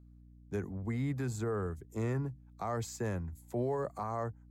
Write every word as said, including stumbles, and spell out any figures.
that we deserve in our sin for our